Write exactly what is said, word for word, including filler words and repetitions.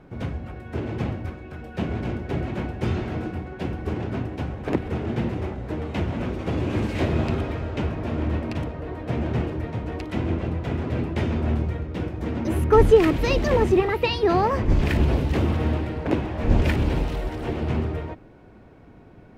少し暑いかもしれませんよ。